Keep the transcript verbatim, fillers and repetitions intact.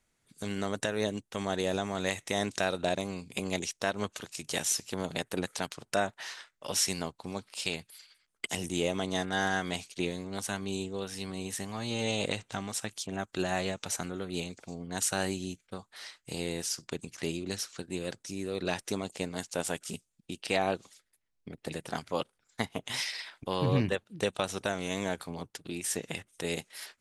No me tardaría- tomaría la molestia en tardar en, en alistarme porque ya sé que me voy a teletransportar. O si no, como que el día de mañana me escriben unos amigos y me dicen, oye, estamos aquí en la playa pasándolo bien con un asadito, eh, súper increíble, súper divertido. Lástima que no estás aquí. ¿Y qué hago? Me teletransporto. O Ujú. de, de paso también, a como tú dices, este.